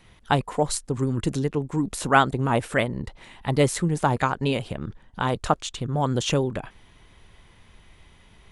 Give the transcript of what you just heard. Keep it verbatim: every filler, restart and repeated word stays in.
I crossed the room to the little group surrounding my friend, and as soon as I got near him, I touched him on the shoulder.